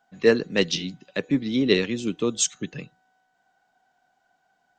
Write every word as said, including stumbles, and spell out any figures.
Abdel Medjid a publié les résultats du scrutin.